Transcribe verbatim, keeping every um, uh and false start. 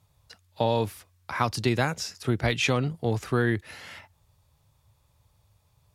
of how to do that through Patreon or through